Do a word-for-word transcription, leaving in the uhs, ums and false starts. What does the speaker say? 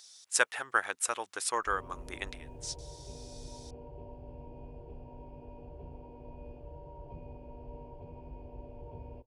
September had settled disorder among the Indians.